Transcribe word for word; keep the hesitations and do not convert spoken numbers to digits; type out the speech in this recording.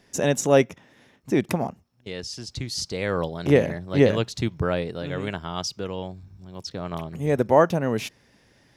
And it's like, dude, come on. Yeah, it's just too sterile in yeah, here. Like, yeah. it looks too bright. Like, mm-hmm. are we in a hospital? Like, what's going on? Yeah, the bartender was... Sh-